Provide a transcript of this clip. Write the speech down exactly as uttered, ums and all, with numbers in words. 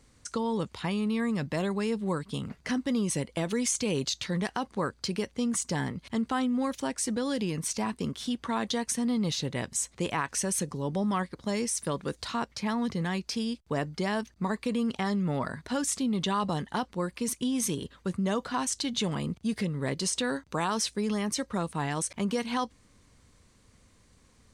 goal of pioneering a better way of working. Companies at every stage turn to Upwork to get things done and find more flexibility in staffing key projects and initiatives. They access a global marketplace filled with top talent in I T, web dev, marketing, and more. Posting a job on Upwork is easy. With no cost to join, you can register, browse freelancer profiles, and get help